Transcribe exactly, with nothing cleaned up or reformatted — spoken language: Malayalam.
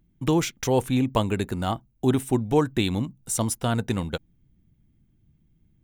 സന്തോഷ് ട്രോഫിയിൽ പങ്കെടുക്കുന്ന ഒരു ഫുട്ബോൾ ടീമും സംസ്ഥാനത്തിനുണ്ട്.